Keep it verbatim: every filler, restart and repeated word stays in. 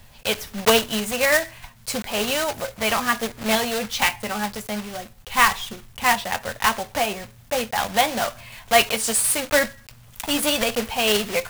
it's way easier to pay you. They don't have to mail you a check. They don't have to send you like cash, Cash App or Apple Pay or PayPal, Venmo. Like, it's just super easy. They can pay via